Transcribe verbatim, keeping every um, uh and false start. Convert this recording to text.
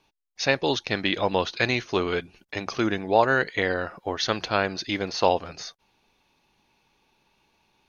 Samples can be almost any fluid, including water, air, or sometimes even solvents.